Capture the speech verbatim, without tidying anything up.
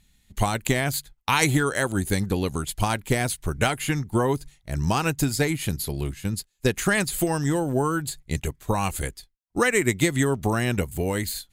podcast, I Hear Everything delivers podcast production, growth, and monetization solutions that transform your words into profit. Ready to give your brand a voice?